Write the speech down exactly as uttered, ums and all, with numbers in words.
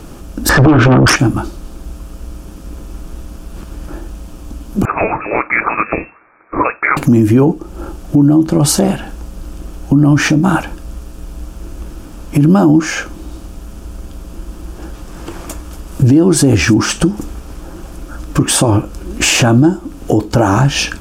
才不是如是吗？Que me enviou, o não trouxer, o não chamar. Irmãos, Deus é justo porque só chama ou traz